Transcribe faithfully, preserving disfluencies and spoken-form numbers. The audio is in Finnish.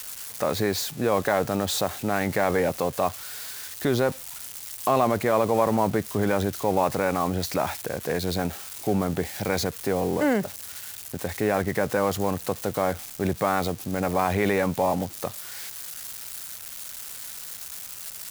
Siis joo, käytännössä näin kävi. Ja tota, kyllä se alamäki alkoi varmaan pikkuhiljaa siitä kovaa treenaamisesta lähteä. Et ei se sen kummempi resepti ollut. Mm. Että nyt ehkä jälkikäteen olisi voinut totta kai ylipäänsä mennä vähän hiljempaa, mutta